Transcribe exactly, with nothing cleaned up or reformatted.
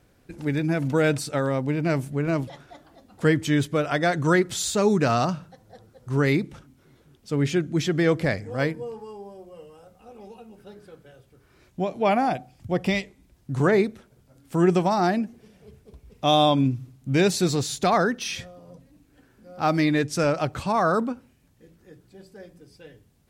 We didn't have breads, or uh, we didn't have we didn't have grape juice, but I got grape soda, grape. So we should we should be okay, right? Whoa, whoa, whoa, whoa! I don't I don't think so, Pastor. What? Why not? What can't grape, fruit of the vine? Um, this is a starch. No, no. I mean, it's a, a carb. It, it just ain't the same.